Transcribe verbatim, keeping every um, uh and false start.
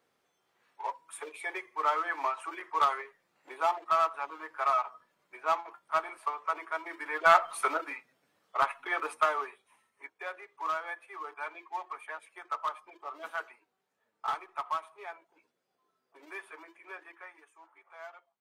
शैक्षणिक पुरावे, महसुली पुरावे, निजाम काळात झालेले करार, निजामकालीन संस्थानिकांनी दिलेल्या सनदी, राष्ट्रीय दस्तावेज इत्यादी पुराव्याची वैधानिक व प्रशासकीय तपासणी करण्यासाठी आणि तपासणी अंती शिंदे समितीने जे काही एसओपी तयार